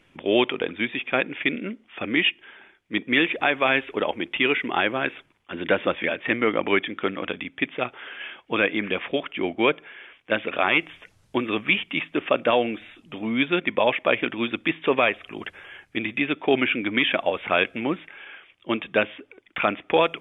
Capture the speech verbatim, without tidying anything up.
Brot oder in Süßigkeiten finden, vermischt mit Milcheiweiß oder auch mit tierischem Eiweiß, also das, was wir als Hamburgerbrötchen können oder die Pizza oder eben der Fruchtjoghurt, das reizt unsere wichtigste Verdauungsdrüse, die Bauchspeicheldrüse, bis zur Weißglut. Wenn die diese komischen Gemische aushalten muss und das Transport